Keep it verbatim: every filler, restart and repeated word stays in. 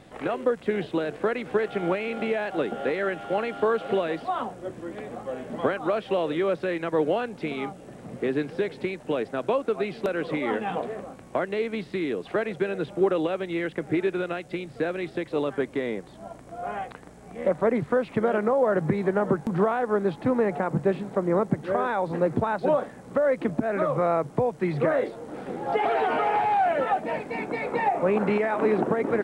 Number two sled, Freddie Fritsch and Wayne Diatley. They are in twenty-first place. Brent Rushlaw, the U S A number one team, is in sixteenth place. Now, both of these sledders here are Navy SEALs. Freddie's been in the sport eleven years, competed in the nineteen seventy-six Olympic Games. Yeah, Freddie Fritsch came out of nowhere to be the number two driver in this two-man competition from the Olympic trials, and they placed very competitive, uh, both these guys. Wayne Diatley is brakeman.